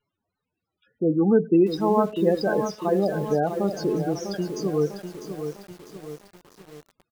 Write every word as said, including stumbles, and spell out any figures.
Der junge Bildhauer kehrte als freier Entwerfer zur Industrie zurück.